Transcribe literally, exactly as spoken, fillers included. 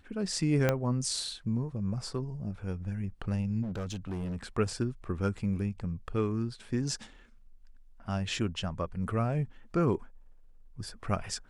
Should I see her once move a muscle of her very plain, doggedly inexpressive, provokingly composed phiz, I should jump up and cry, boo, with surprise.